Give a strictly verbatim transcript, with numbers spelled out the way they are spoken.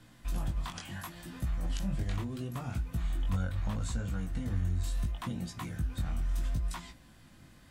I was trying to figure out who was it by, but all it says right there is fitness gear. So